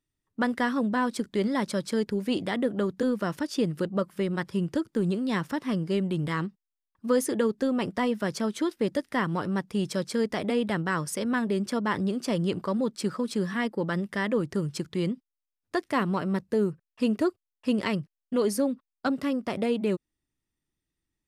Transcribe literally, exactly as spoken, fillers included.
Bắn cá hồng bao trực tuyến là trò chơi thú vị đã được đầu tư và phát triển vượt bậc về mặt hình thức từ những nhà phát hành game đình đám. Với sự đầu tư mạnh tay và trau chuốt về tất cả mọi mặt thì trò chơi tại đây đảm bảo sẽ mang đến cho bạn những trải nghiệm có một trừ không trừ hai của bắn cá đổi thưởng trực tuyến. Tất cả mọi mặt từ hình thức, hình ảnh, nội dung, âm thanh tại đây đều